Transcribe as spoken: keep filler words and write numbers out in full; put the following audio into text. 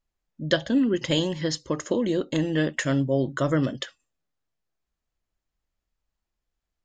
Dutton retained his portfolio in the Turnbull government.